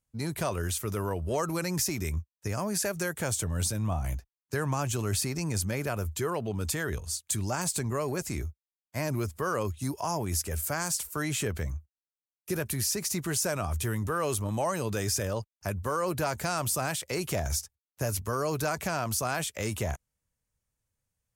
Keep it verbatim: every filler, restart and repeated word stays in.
New colors for their award-winning seating, they always have their customers in mind. Their modular seating is made out of durable materials to last and grow with you. And with Burrow, you always get fast, free shipping. Get up to sixty percent off during Burrow's Memorial Day sale at burrow.com slash ACAST. That's burrow.com slash ACAST.